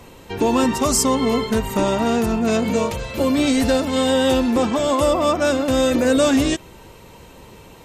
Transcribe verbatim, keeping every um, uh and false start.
با من تا صبح فردا، امیدم بهارم الهی.